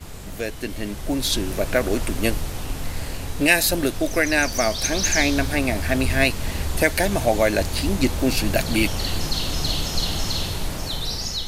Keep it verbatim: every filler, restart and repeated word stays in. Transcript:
về tình hình quân sự và trao đổi tù nhân. Nga xâm lược Ukraine vào tháng hai năm hai nghìn không trăm hai mươi hai theo cái mà họ gọi là chiến dịch quân sự đặc biệt.